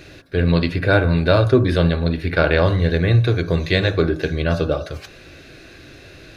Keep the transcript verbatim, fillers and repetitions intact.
Per modificare un dato bisogna modificare ogni elemento che contiene quel determinato dato.